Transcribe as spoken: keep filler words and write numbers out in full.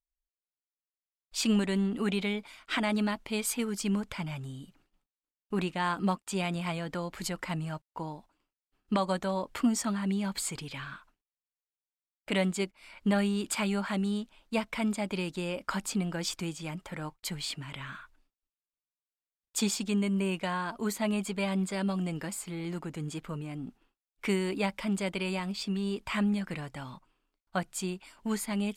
식물은 우리를 하나님 앞에 세우지 못하나니 우리가 먹지 아니하여도 부족함이 없고 먹어도 풍성함이 없으리라. 그런즉 너희 자요함이 약한 자들에게 거치는 것이 되지 않도록 조심하라. 지식 있는 네가 우상의 집에 앉아 먹는 것을 누구든지 보면 그 약한 자들의 양심이 담력을 얻어 어찌 우상의